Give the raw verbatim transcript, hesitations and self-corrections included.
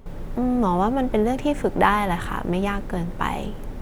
หมอว่ามันเป็นเรื่องที่ฝึกได้แหละค่ะไม่ยากเกินไป